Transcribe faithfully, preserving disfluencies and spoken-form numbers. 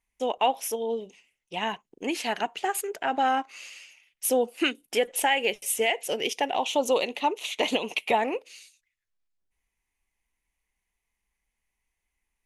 So auch so, ja, nicht herablassend, aber so, hm, dir zeige ich es jetzt und ich dann auch schon so in Kampfstellung gegangen.